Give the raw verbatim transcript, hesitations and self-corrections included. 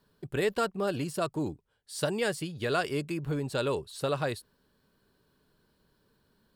ప్రేతాత్మ లీసాకు సన్యాసి ఎలా ఏకీభవించాలో సలహా ఇస్తుంది.